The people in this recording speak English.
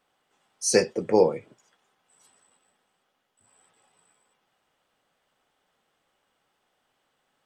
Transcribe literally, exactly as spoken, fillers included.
said the boy.